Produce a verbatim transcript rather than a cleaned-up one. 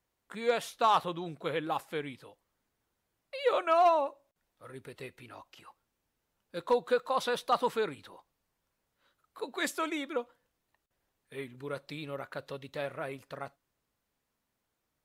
Chi è stato dunque che l'ha ferito? Io no, ripeté Pinocchio. E con che cosa è stato ferito? Con questo libro. E il burattino raccattò di terra il trattore